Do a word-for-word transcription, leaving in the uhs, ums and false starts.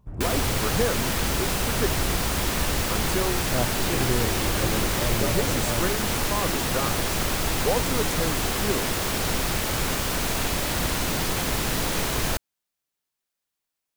Life for him is predictable. Until when his estranged father dies, Walter attends the funeral.